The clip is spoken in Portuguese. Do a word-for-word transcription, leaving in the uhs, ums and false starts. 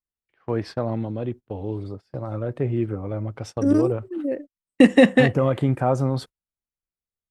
Foi, sei lá, uma mariposa, sei lá, ela é terrível, ela é uma caçadora. Então aqui em casa não se